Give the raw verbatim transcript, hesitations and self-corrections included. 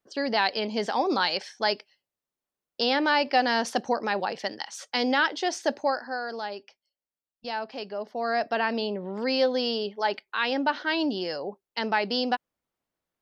through that in his own life. Like, am I going to support my wife in this? And not just support her like, yeah, okay, go for it. But I mean, really, like, I am behind you. And by being behind